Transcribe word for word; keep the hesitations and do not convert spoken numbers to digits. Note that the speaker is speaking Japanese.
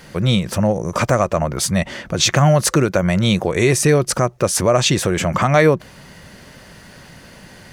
にその方々のですね時間を作るためにこう衛星を使った素晴らしいソリューションを考えよう。